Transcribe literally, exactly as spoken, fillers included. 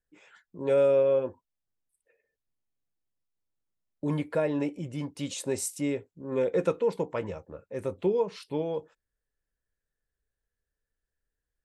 э, уникальной идентичности. Это то, что понятно. Это то, что